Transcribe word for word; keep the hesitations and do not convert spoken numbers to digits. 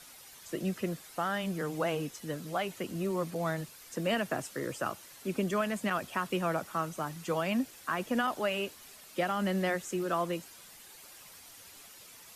so that you can find your way to the life that you were born to manifest for yourself. You can join us now at kathy heller dot com slash join. I cannot wait. Get on in there, see what all these